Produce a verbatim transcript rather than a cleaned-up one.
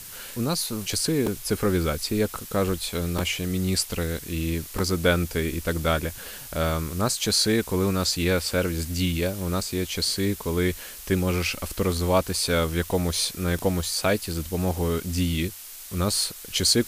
У нас в часи цифровізації, як кажуть наші міністри і президенти і так далі, у нас часи, коли у нас є сервіс Дія, у нас є часи, коли ти можеш авторизуватися в якомусь, на якомусь сайті за допомогою Дії. У нас часи,